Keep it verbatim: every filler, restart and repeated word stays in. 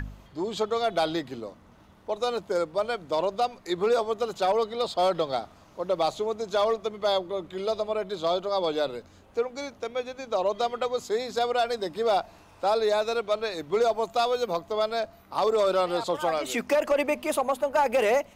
दुईश टका डाली किलो बर्तमान माने दरदाम ये अवस्था चाउल किलो शहे टका गोटे बासुमती चाउल तुम किलो तुम ये शहे टका बजार में तेणुक तुम जब दरदाम टाक से हिसाब से आनी देखा ताल या माने ये अवस्था हम भक्त मैंने आहरी हईरान शोषण स्वीकार करेंगे कि समस्त आगे